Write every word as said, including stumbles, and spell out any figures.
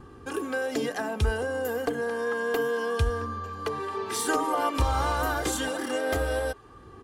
Görmeyi emirim, жылама жүрек.